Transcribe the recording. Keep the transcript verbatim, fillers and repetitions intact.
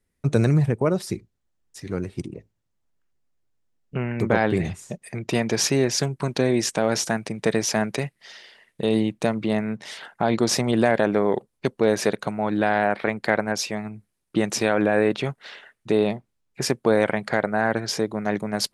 Tener mis recuerdos, sí, sí lo elegiría. Mm, ¿Tú qué vale, e- opinas? entiendo. Sí, es un punto de vista bastante interesante eh, y también algo similar a lo que puede ser como la reencarnación. Bien se habla de ello, de que se puede reencarnar según algunas